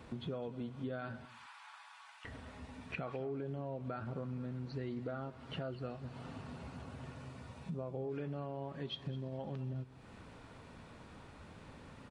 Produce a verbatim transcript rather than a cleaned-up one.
جاویه که قولنا بحر من زیبق کذا و قولنا اجتماع